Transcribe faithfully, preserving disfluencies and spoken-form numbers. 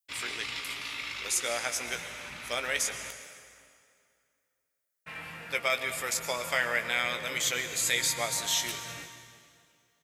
freely. Let's uh, have some good fun racing. They're about to do first qualifying right now. Let me show you the safe spots to shoot.